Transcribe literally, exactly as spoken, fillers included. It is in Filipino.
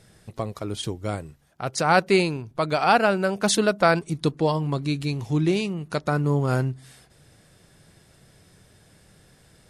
pangkalusugan. At sa ating pag-aaral ng kasulatan, ito po ang magiging huling katanungan